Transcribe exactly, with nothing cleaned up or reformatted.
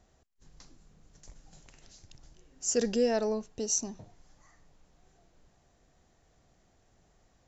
сергей орлов песня